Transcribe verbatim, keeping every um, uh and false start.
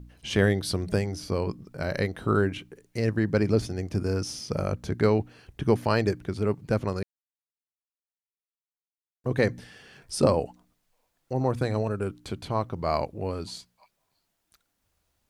sharing some things. So I encourage everybody listening to this uh, to go to go find it, because it'll definitely. Okay, so one more thing I wanted to, to talk about was